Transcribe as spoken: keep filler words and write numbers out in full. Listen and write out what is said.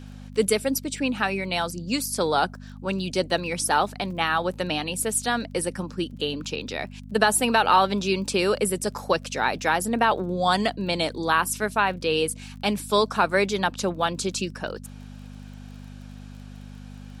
The difference between how your nails used to look when you did them yourself and now with the Mani system is a complete game changer. The best thing about Olive and June too is it's a quick dry. Dries in about one minute, lasts for five days, and full coverage in up to one to two coats.